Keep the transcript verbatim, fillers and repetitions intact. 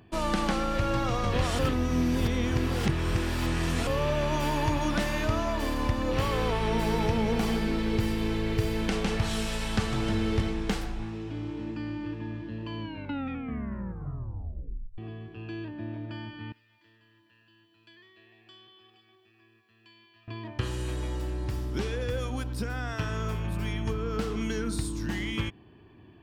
Times we were mistreated.